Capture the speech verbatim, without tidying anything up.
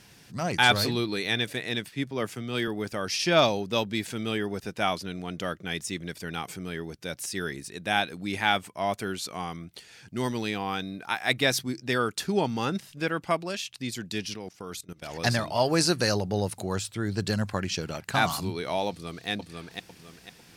nights, absolutely. Right? And if and if people are familiar with our show, they'll be familiar with A Thousand and One Dark Nights, even if they're not familiar with that series. That we have authors um, normally on. I, I guess we there are two a month that are published. These are digital first novellas, and they're and, always available, of course, through the dinner party show dot com. Absolutely, all of them, and of them. And of them.